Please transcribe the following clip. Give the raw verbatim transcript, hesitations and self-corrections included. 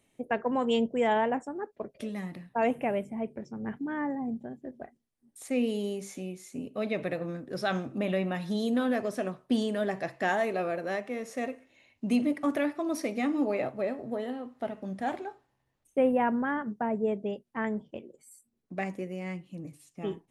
está como bien cuidada la zona porque Claro. sabes que a veces hay personas malas, entonces, bueno. Sí, sí, sí. Oye, pero que me- o sea, me lo imagino, la cosa, los pinos, la cascada, y la verdad que debe ser. Dime otra vez cómo se llama, voy a, voy a, voy a, para apuntarlo. Se llama Valle de Ángeles. Valle de Ángeles, ya. Sí.